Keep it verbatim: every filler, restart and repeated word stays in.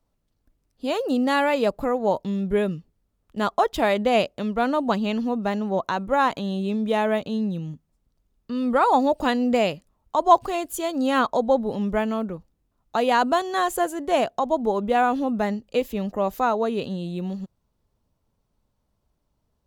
Hɛn nyinara yɛ kor wɔ mbra mu, na otwar dɛ mbra no bɔ hɛn ho ban wɔ aber a nyenyɛɛ biara nnyi mu. Mbra wɔ ho kwan dɛ ɔbɔko etsia nyia a ɔbɔbu mbra no do. Ɔyɛ aban no asɛdze dɛ ɔbɔbɔ obiara ho ban efi nkorɔfo a wɔyɛ nyeyimu ho.